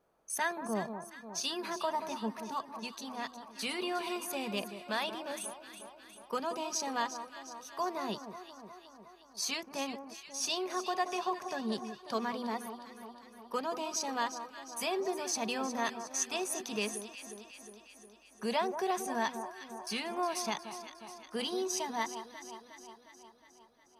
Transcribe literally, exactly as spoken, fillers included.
さん号新函館北斗行きがじゅう両編成で参ります。この電車は彦内終点新函館北斗に停まります。この電車は全部の車両が指定席です。グランクラスはじゅう号車、グリーン車は